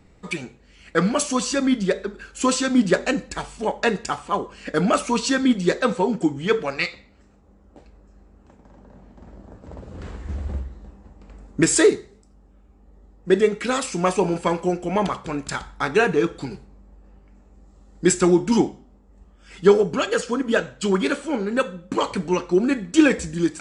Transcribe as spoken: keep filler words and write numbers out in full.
and my social media, social media, and tafo, and tafao, and my social media, and for uncle be a bonnet. Me say, me den class to maso mon fan kon koma ma konta, agrada ekunu. Mister Woduro, your brothers won't be a joy phone and a block block, only delete delete